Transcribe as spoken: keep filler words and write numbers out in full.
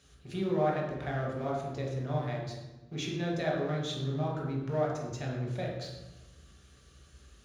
If you or I had the power of life and death in our hands, we should no doubt arrange some remarkably bright and telling effects.